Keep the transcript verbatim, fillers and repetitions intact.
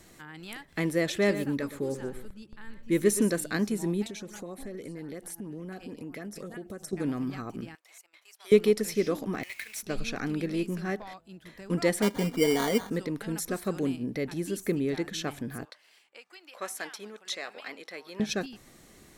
Ein sehr schwerwiegender Vorwurf. Wir wissen, dass antisemitische Vorfälle in den letzten Monaten in ganz Europa zugenommen haben. Hier geht es jedoch um eine künstlerische Angelegenheit und deshalb sind wir live mit dem Künstler verbunden, der dieses Gemälde geschaffen hat. Costantino Cervo, ein italienischer